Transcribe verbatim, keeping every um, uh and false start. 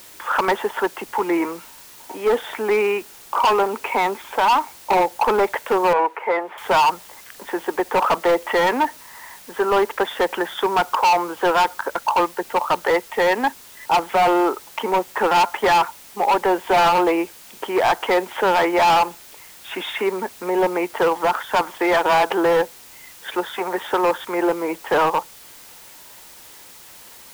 חמש עשרה טיפולים. יש לי קולון קנסר או קולקטורל קנסר, שזה בתוך הבטן. זה לא התפשט לשום מקום, זה רק הכל בתוך הבטן, אבל כימותרפיה מאוד עזר לי, כי הקנסר היה שישים מילימטר ועכשיו זה ירד ל-שלושים ושלושה מילימטר.